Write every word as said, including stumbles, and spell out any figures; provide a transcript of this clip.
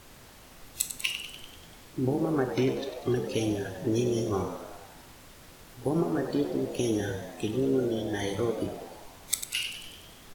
Boma matit na Kenya nyingi ngo. Boma matit na Kenya kilimo ni Nairobi.